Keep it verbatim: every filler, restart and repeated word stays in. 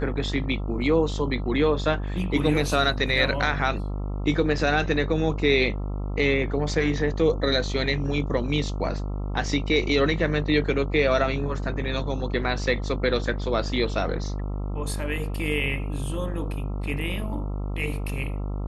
creo que soy bicurioso, bicuriosa, Y y comenzaban a curioso, mira tener, ajá, vos. y comenzaban a tener como que, eh, ¿cómo se dice esto? Relaciones muy promiscuas. Así que, irónicamente, yo creo que ahora mismo están teniendo como que más sexo, pero sexo vacío, ¿sabes? Vos sabés que yo lo que creo es que